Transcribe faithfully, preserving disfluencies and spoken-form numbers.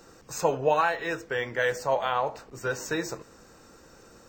So why is being gay so out this season?